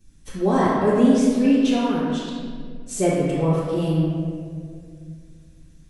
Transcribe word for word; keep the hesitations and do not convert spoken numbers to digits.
"What are these three charged?" said the Dwarf King.